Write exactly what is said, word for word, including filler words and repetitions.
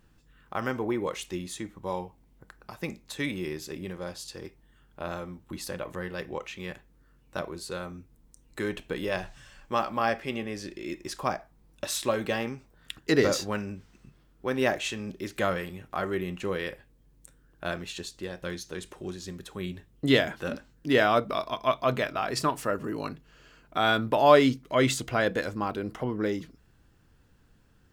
I remember we watched the Super Bowl, I think two years at university. Um, we stayed up very late watching it. That was um, good. But yeah, my my opinion is it's quite a slow game. It is. But when when the action is going, I really enjoy it. Um, it's just yeah those those pauses in between. Yeah, that... yeah, I, I I get that. It's not for everyone. Um, but I I used to play a bit of Madden, probably